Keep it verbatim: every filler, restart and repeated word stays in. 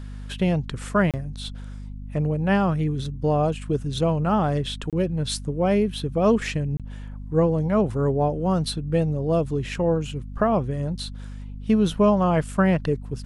extent to France, and when now he was obliged with his own eyes to witness the waves of ocean rolling over what once had been the lovely shores of Provence, he was well nigh frantic with